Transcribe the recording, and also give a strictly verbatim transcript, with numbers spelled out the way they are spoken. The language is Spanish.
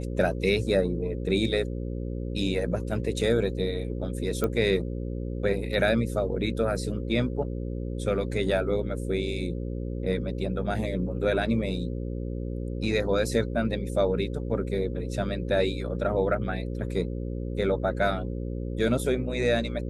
estrategia y de thriller y es bastante chévere. Te confieso que pues era de mis favoritos hace un tiempo, solo que ya luego me fui eh, metiendo más en el mundo del anime y, y dejó de ser tan de mis favoritos porque precisamente hay otras obras maestras que, que lo opacaban. Yo no soy muy de animes